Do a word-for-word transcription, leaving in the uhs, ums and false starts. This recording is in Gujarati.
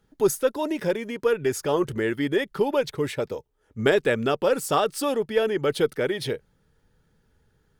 પુસ્તકોની ખરીદી પર ડિસ્કાઉન્ટ મેળવીને ખૂબ જ ખુશ હતો. મેં તેમના પર સાતસો રૂપિયાની બચત કરી છે.